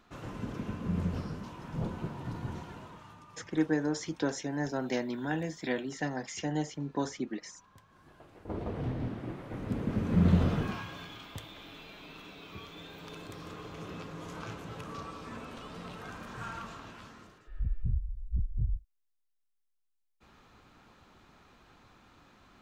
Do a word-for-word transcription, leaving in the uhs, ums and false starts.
Describe dos situaciones donde animales realizan acciones imposibles.